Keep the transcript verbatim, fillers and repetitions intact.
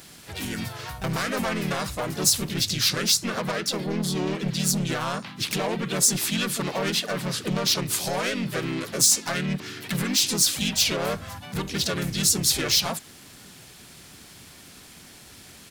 Meiner Meinung nach waren das wirklich die schwächsten Erweiterungen so in diesem Jahr. Ich glaube, dass sich viele von euch einfach immer schon freuen, wenn es ein gewünschtes Feature wirklich dann in die Sims vier schafft.